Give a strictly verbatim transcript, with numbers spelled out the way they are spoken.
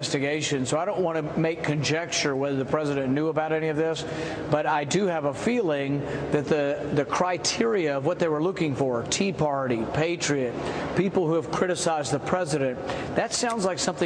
investigation, so I don't want to make conjecture whether the president knew about any of this, but I do have a feeling that the, the criteria of what they were looking for, Tea Party, Patriot, people who have criticized the president, that sounds like something